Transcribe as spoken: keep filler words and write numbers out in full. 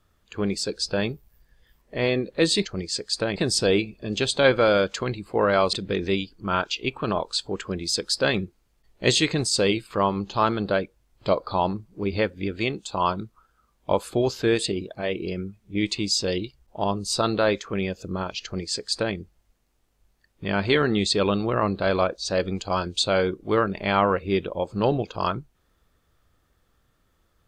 twenty sixteen. And as you twenty sixteen, you can see in just over twenty-four hours to be the March equinox for twenty sixteen. As you can see from time and date dot com, we have the event time of four thirty A M U T C on Sunday twentieth of March twenty sixteen. Now here in New Zealand we're on daylight saving time, so we're an hour ahead of normal time.